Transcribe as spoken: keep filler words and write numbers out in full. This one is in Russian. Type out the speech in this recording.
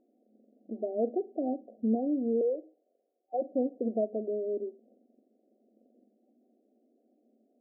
Да, это так, но есть о чем всегда поговорить.